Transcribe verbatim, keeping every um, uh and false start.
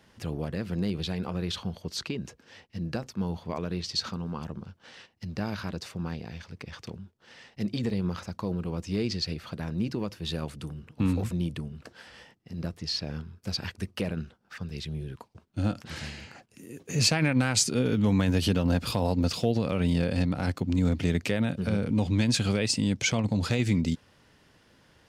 whatever. Nee, we zijn allereerst gewoon Gods kind. En dat mogen we allereerst eens gaan omarmen. En daar gaat het voor mij eigenlijk echt om. En iedereen mag daar komen door wat Jezus heeft gedaan. Niet door wat we zelf doen of, mm. of niet doen. En dat is, uh, dat is eigenlijk de kern van deze musical. Uh, zijn er naast uh, het moment dat je dan hebt gehad met God, waarin je hem eigenlijk opnieuw hebt leren kennen, mm-hmm. uh, nog mensen geweest in je persoonlijke omgeving die